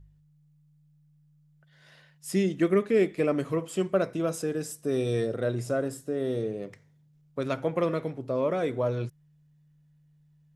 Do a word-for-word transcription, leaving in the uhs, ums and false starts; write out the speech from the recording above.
Sí, yo creo que, que la mejor opción para ti va a ser este, realizar este, pues la compra de una computadora, igual